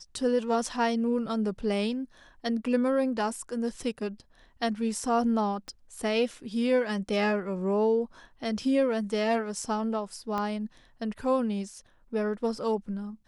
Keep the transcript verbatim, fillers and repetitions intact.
till it was high noon on the plain, and glimmering dusk in the thicket, and we saw naught, save here and there a roe, and here and there a sound of swine and conies where it was opener.